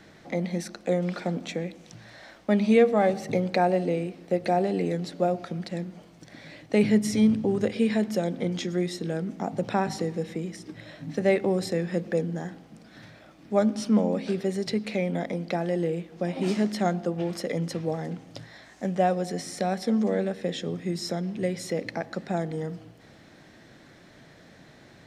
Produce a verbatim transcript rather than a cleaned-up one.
in his own country. When he arrived in Galilee, the Galileans welcomed him. They had seen all that he had done in Jerusalem at the Passover feast, for they also had been there. Once more he visited Cana in Galilee, where he had turned the water into wine. And there was a certain royal official whose son lay sick at Capernaum.